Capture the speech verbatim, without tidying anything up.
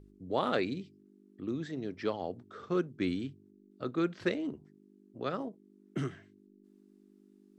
why losing your job could be a good thing. Well,